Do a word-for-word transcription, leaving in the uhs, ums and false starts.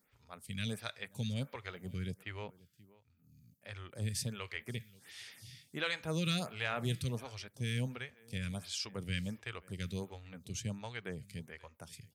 al final es, es como es, porque el equipo directivo es, es en lo que cree. Y la orientadora le ha abierto los ojos a este hombre, que además es súper vehemente, lo explica todo con un entusiasmo que te, que te contagia.